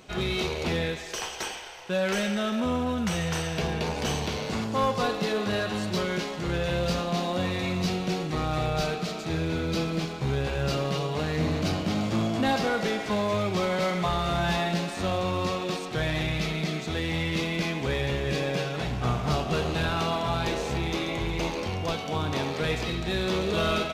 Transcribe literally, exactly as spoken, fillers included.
We kissed there in the moonlit. Oh, but your lips were thrilling, much too thrilling. Never before were mine so strangely willing. Uh-huh, but now I see what one embrace can do. Look.